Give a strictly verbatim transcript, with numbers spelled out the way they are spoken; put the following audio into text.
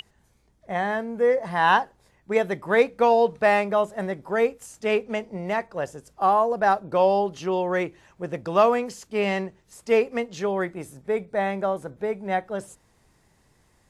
and the hat. We have the great gold bangles and the great statement necklace. It's all about gold jewelry with the glowing skin, statement jewelry pieces, big bangles, a big necklace.